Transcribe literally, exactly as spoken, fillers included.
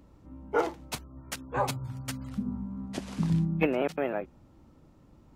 You can name it like